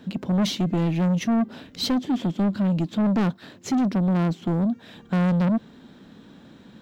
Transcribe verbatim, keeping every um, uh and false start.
기 포모시베 런주 샤츠 소소칸 기 촌다 친주 좀라손 아남